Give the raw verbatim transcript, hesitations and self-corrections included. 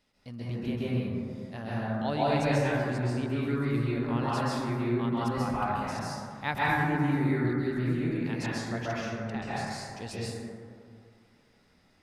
in the in beginning. Uh, all you guys have to do is leave a review, an honest review on this podcast. After you leave your review, you can ask a question or text. Just